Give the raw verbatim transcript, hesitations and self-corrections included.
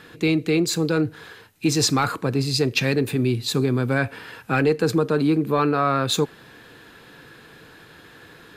Tendenz, sondern ist es machbar. Das ist entscheidend für mich, sage ich mal. Weil äh, nicht, dass man dann irgendwann äh, sagt,